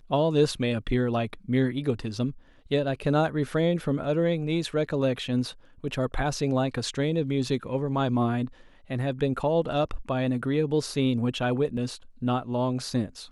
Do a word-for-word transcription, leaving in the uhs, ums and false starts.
All this may appear like mere egotism, yet I cannot refrain from uttering these recollections, which are passing like a strain of music over my mind, and have been called up by an agreeable scene which I witnessed not long since.